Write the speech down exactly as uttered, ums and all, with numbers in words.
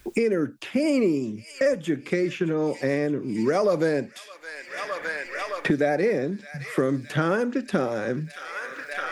entertaining, educational, and relevant. To that end, from time to time,